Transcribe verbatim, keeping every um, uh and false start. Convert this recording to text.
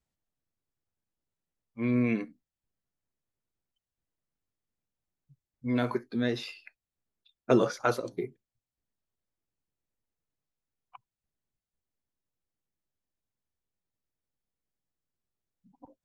امم انا كنت ماشي. خلاص حصل خير.